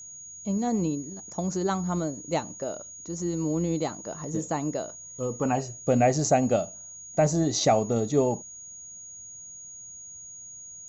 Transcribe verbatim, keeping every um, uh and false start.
哎，那你同时让他们两个，就是母女两个还是三个？呃，本来是本来是三个，但是小的就